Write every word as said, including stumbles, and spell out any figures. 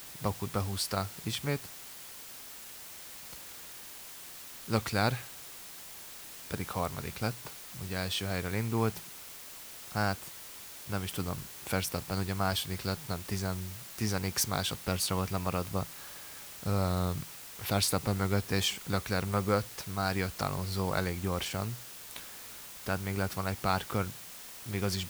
Bakut behúzta ismét. Leclerc pedig harmadik lett, ugye első helyről indult. Hát nem is tudom, Verstappen ugye második lett, nem tíz x másodpercre volt lemaradva uh, Verstappen mögött, és Leclerc mögött már jött Alonso elég gyorsan. Tehát még lett volna egy pár kör, még az is